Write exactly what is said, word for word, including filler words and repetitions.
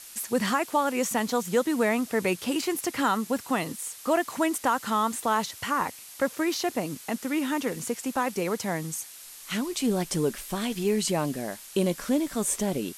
With high-quality essentials you'll be wearing for vacations to come with Quince. Go to quince.com slash pack for free shipping and three sixty-five day returns. How would you like to look five years younger? In a clinical study,